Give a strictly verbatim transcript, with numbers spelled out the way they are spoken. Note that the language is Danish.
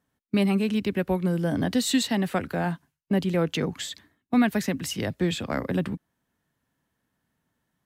men han kan ikke lide, at det bliver brugt nedladende. Og det synes han, at folk gør, når de laver jokes. Hvor man for eksempel siger bøsserøv, eller du